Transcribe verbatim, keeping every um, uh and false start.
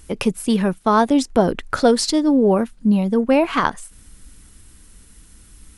could see her father's boat close to the wharf near the warehouse.